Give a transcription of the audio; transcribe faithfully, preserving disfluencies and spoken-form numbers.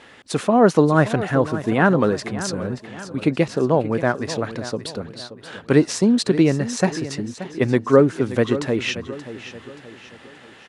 So far as the life and health of the animal is concerned, we could get along without this latter substance, but it seems to be a necessity in the growth of vegetation.